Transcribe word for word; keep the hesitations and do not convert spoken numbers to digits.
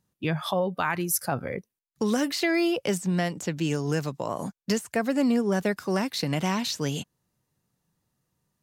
Your whole body's covered. Luxury is meant to be livable. Discover the new leather collection at Ashley.